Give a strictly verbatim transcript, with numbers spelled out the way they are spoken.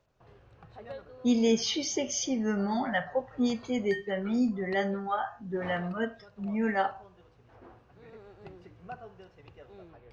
Il est successivement la propriété des familles de Lannoy de La Motte-Miolas.